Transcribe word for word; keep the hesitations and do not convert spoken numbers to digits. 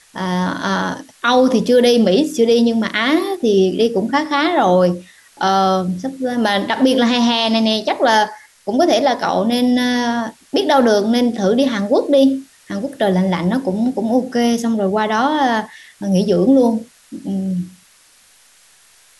À, à, Âu thì chưa đi, Mỹ thì chưa đi, nhưng mà Á thì đi cũng khá khá rồi. Ờ, sắp mà đặc biệt là hè hè này nè, chắc là cũng có thể là cậu nên à, biết đâu được nên thử đi Hàn Quốc đi. Hàn Quốc trời lạnh lạnh nó cũng cũng ok, xong rồi qua đó à, nghỉ dưỡng luôn. Ừ.